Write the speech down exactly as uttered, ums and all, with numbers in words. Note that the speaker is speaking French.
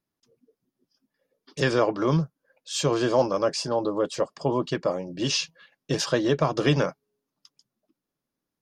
Ever Bloom, survivante d'un accident de voiture provoqué par une biche, effrayée par Drina.